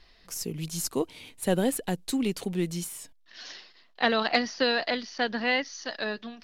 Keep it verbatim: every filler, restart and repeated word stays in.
Ce Ludisco s'adresse à tous les troubles dys. Alors, elle, se, elle s'adresse euh, donc